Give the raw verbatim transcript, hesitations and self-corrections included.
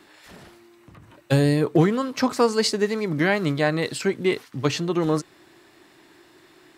Eee, oyunun çok fazla, işte, dediğim gibi grinding yani sürekli başında durmanız